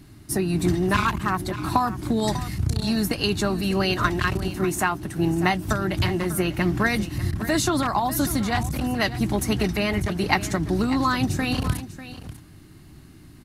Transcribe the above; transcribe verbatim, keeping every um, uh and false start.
So you do not have to carpool, use the H O V lane on ninety-three South between Medford and the Zakim Bridge. Officials are also suggesting that people take advantage of the extra Blue Line train